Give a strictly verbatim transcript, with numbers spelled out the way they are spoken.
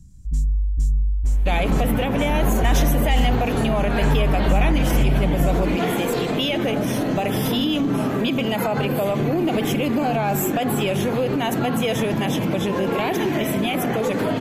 Их поздравлять. Наши социальные партнеры, такие как Барановичский хлебозавод, Елисейский пекарь, Бархим, мебельная фабрика Лагуна, в очередной раз поддерживают нас, поддерживают наших пожилых граждан. Присоединяйтесь тоже к